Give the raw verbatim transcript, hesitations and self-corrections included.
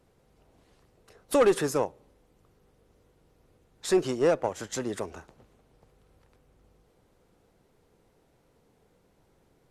坐立垂坐，身体也要保持直立状态。